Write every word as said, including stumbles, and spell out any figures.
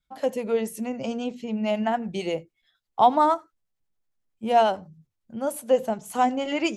kategorisinin en iyi filmlerinden biri. Ama ya nasıl desem, sahneleri